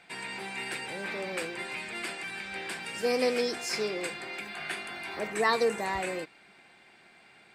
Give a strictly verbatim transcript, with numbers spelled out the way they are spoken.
Xanameet too. I'd rather die right now.